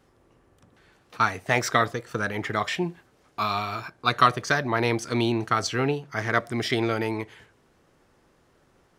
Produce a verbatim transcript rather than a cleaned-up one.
Hi, thanks Karthik for that introduction. Uh, like Karthik said, my name's Amin Kazruni. I head up the machine learning